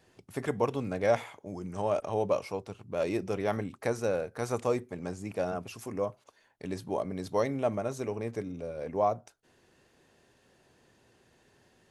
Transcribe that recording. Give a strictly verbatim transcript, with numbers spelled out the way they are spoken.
فكرة برضو النجاح، وان هو هو بقى شاطر، بقى يقدر يعمل كذا كذا تايب من المزيكا. انا بشوفه اللي هو الاسبوع من اسبوعين لما نزل اغنية ال- الوعد.